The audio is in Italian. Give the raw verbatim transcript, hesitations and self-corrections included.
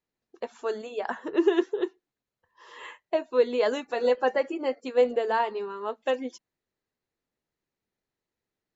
È follia. È follia. Lui per le patatine ti vende l'anima, ma per il